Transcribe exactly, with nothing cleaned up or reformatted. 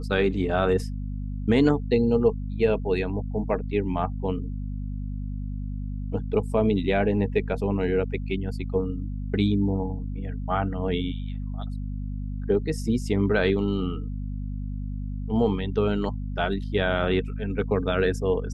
responsabilidades, menos tecnología, podíamos compartir más con nuestros familiares, en este caso cuando yo era pequeño, así con primo, mi hermano y demás. Creo que sí, siempre hay un, un momento de nostalgia y en recordar eso,